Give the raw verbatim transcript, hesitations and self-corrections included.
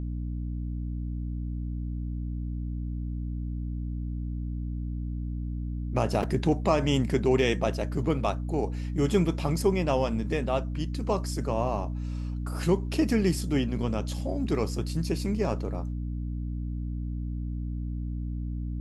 맞아. 그 도파민 그 노래 맞아. 그건 맞고 요즘 그 방송에 나왔는데 나 비트박스가 그렇게 들릴 수도 있는 거나 처음 들었어. 진짜 신기하더라.